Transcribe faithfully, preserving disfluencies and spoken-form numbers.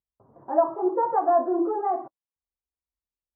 Alors comme ça, ça va te connaître.